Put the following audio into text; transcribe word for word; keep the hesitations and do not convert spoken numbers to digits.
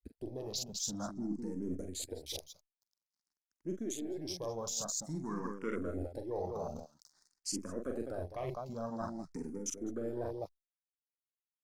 mennessään uuteen ympäristöönsä. Nykyisin Yhdysvalloissa ei voi olla törmäämättä joogaan. Sitä opetetaan kaikkialla, terveysklubeilla,